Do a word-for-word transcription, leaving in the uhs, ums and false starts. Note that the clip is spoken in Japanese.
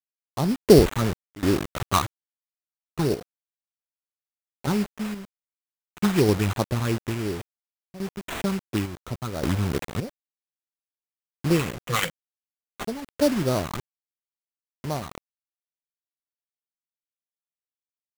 安藤さんっていう方と、アイティー 企業で働いてる本木さんっていう方がいるんですよね。で、この二人が、まあ、